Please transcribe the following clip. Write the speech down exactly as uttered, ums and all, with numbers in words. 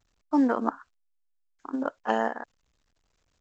فندق بقى. فندق آه